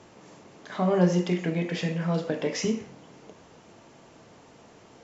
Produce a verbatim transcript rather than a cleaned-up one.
How long does it take to get to Shenton House by taxi?